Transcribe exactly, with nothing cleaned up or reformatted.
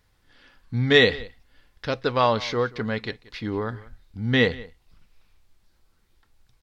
Mi. Cut the vowel short to make it pure. Mi.